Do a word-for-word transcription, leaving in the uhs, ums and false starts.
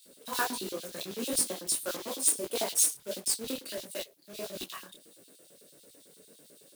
party over the newsstands for most of the guests, but it's really kind of really out of